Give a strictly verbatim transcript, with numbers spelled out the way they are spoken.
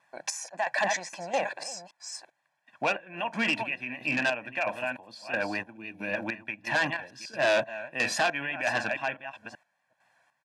that countries can use. Well, not really to get in, in and out of the Gulf, and of course, uh, with with uh, with big tankers. Uh, uh, Saudi Arabia has a pipeline.